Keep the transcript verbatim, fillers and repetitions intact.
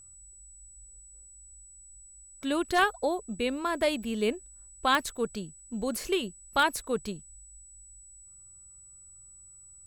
ক্লূটা ও বেম্মাদাই দিলেন পাঁচ কোটি, বুঝলি, পাঁচ কোটি।